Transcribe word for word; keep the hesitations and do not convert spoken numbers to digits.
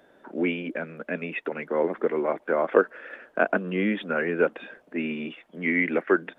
we in, in East Donegal have got a lot to offer. Uh, and news now that the new Lifford